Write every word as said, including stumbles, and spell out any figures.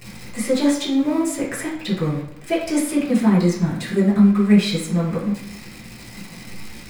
The suggestion was acceptable. Victor signified as much with an ungracious mumble.